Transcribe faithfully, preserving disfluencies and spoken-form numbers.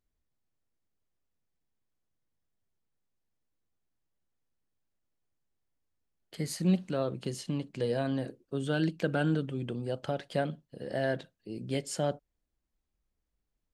Kesinlikle abi, kesinlikle. Yani özellikle ben de duydum yatarken, e, eğer e, geç saat